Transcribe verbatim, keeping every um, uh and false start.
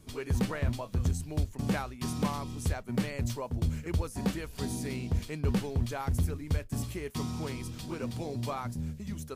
with his grandmother. Just moved from Cali, his mom was having man trouble. It was a different scene in the boondocks till he met this kid from Queens with a boombox. He used to